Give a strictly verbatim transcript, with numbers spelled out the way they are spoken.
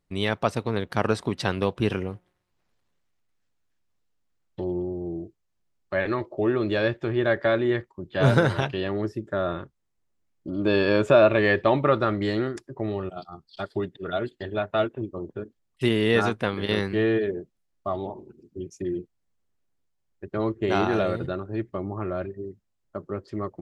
Nia pasa con el carro escuchando Pirlo. Uh, bueno, cool, un día de estos ir a Cali y escuchar aquella música de, o sea, de reggaetón, pero también como la, la cultural, que es la salsa, entonces, Sí, eso nada, yo creo también. que vamos, y sí, me tengo que ir, y la Dale. verdad no sé si podemos hablar en la próxima